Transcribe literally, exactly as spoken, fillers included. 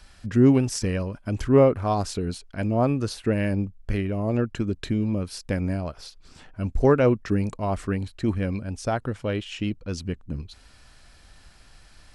drew in sail, and threw out hawsers, and on the strand paid honor to the tomb of Sthenelus, and poured out drink offerings to him, and sacrificed sheep as victims.